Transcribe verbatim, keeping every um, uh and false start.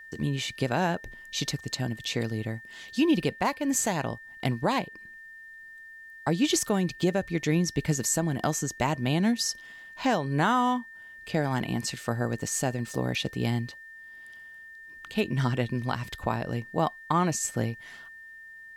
doesn't mean you should give up. She took the tone of a cheerleader. You need to get back in the saddle and write. Are you just going to give up your dreams because of someone else's bad manners? Hell no, Caroline answered for her with a southern flourish at the end. Kate nodded and laughed quietly. Well, honestly,